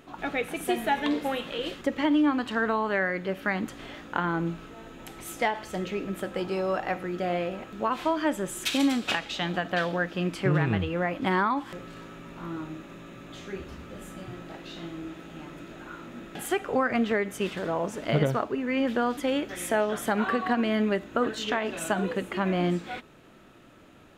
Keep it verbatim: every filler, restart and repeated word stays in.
Okay, sixty-seven point eight. Depending on the turtle, there are different um, steps and treatments that they do every day. Waffle has a skin infection that they're working to mm. remedy right now. Um, treat the skin infection and um, sick or injured sea turtles is okay. what we rehabilitate. So some could come in with boat strikes, some could come in